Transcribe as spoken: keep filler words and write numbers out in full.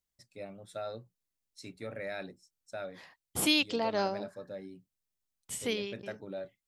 que han usado sitios reales, ¿sabes? Sí, Y yo tomarme la claro, foto allí. Sería sí. espectacular.